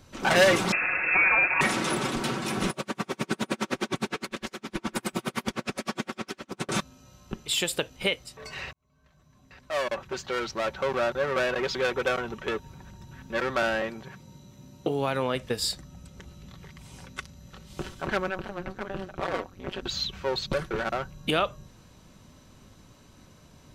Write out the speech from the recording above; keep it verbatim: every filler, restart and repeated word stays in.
Hey. It's just a pit. Oh, this door is locked. Hold on, never mind. I guess I gotta go down in the pit. Never mind. Oh, I don't like this. I'm coming, I'm coming, I'm coming. Oh, you just full spectre, huh? Yup.